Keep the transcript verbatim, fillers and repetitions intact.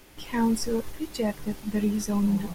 Council rejected the rezoning.